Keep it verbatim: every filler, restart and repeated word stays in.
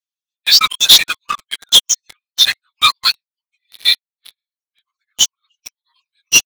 esta noche se inaugura la primera exposición, se ha inaugurado, vaya, porque me parece que los colegas nos jugaban menos